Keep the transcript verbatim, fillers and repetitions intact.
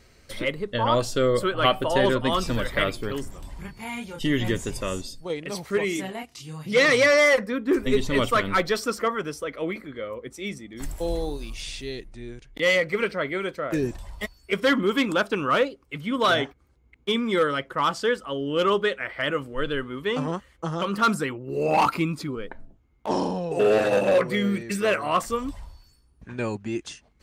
head hitbox. And also, so it, like, Hot Potato, thank you so much, Casper. Huge gift to Tubbs. Wait, no, it's pretty. Yeah, yeah, yeah, dude, dude. Thank it, you so it's much, like man. I just discovered this like a week ago. It's easy, dude. Holy shit, dude. Yeah, yeah, give it a try. Give it a try. Dude. If they're moving left and right, if you like yeah. aim your like crosshairs a little bit ahead of where they're moving, uh-huh, uh-huh. sometimes they walk into it. Oh, oh dude, way, isn't bro. that awesome? No, bitch.